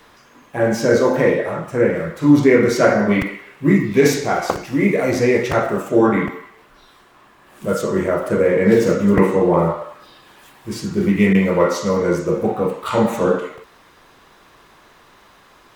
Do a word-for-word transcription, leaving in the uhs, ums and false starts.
and says, okay, uh, today, on Tuesday of the second week, read this passage. Read Isaiah chapter forty. That's what we have today, and it's a beautiful one. This is the beginning of what's known as the Book of Comfort.